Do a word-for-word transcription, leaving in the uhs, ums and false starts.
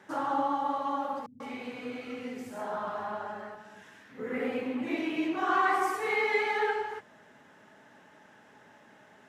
Bring me my